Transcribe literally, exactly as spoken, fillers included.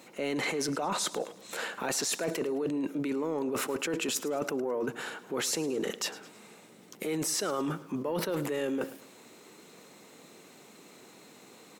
and his gospel. I suspected it wouldn't be long before churches throughout the world were singing it. In some, both of them